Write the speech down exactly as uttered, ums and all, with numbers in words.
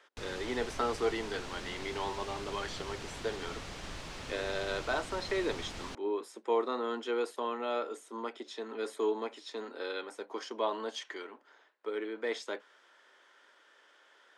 Ee, yine bir sana sorayım dedim. Hani emin olmadan da başlamak istemiyorum. Ee, ben sana şey demiştim. Bu spordan önce ve sonra ısınmak için ve soğumak için e, mesela koşu bandına çıkıyorum. Böyle bir beş dakika